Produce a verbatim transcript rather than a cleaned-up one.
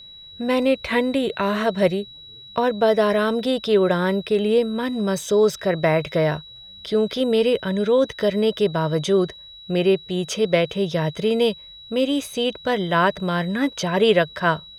मैंने ठंडी आह भरी और बदआरामगी की उड़ान के लिए मन मसोस कर बैठ गया क्योंकि मेरे अनुरोध करने के बावजूद मेरे पीछे बैठे यात्री ने मेरी सीट पर लात मारना जारी रखा।